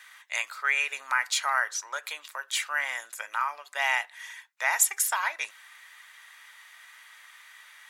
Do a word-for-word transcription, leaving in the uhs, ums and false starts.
and creating my charts, looking for trends and all of that. That's exciting.